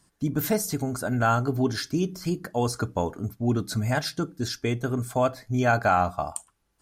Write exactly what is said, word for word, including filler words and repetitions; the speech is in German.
Die Befestigungsanlage wurde stetig ausgebaut und wurde zum Herzstück des späteren Fort Niagara.